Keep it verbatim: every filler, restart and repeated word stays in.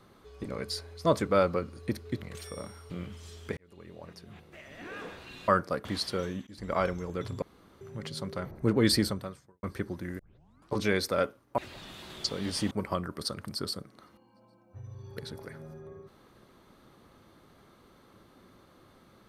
you know, it's it's not too bad, but it, it if uh, mm, behave the way you want it to. Or like used to using the item wheel there to block, which is sometimes what you see sometimes when people do L Js that are, so you see one hundred percent consistent, basically.